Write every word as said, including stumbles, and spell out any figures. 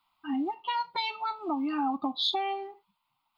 喺一間 Band One 女校讀書